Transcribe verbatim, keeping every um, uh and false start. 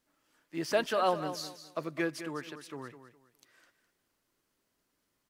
The essential elements of a good stewardship story.